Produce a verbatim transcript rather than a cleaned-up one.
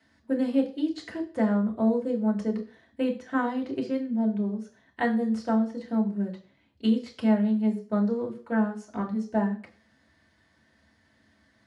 When they had each cut down all they wanted, they tied it in bundles and then started homeward, each carrying his bundle of grass on his back.